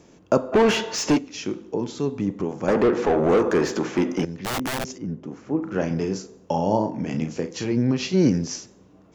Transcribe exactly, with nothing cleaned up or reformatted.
A push stick should also be provided for workers to feed ingredients into food grinders or manufacturing machines.